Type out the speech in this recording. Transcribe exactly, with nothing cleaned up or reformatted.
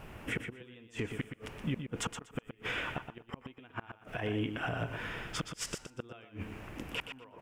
if you're really into your photography, uh, you're probably going to have a uh, sort of standalone camera